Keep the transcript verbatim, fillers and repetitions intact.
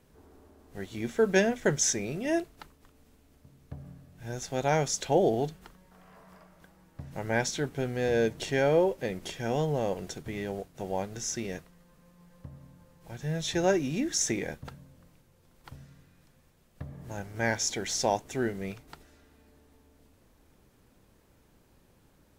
Were you forbidden from seeing it? That's what I was told. Our master permitted Kyo and Kyo alone to be the one to see it. Why didn't she let you see it? My master saw through me.